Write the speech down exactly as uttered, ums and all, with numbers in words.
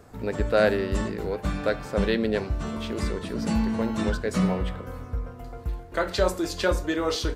на гитаре. И вот так со временем учился, учился потихоньку, можно сказать, самоучка. Как часто сейчас берешь